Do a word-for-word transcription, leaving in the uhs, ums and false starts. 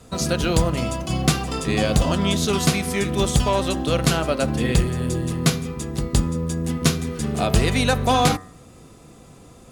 Stagioni, e ad ogni solstizio il tuo sposo tornava da te. Avevi la porta